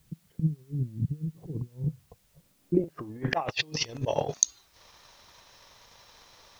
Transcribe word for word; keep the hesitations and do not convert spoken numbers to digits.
称为五间错雕，隶属于大丘田堡。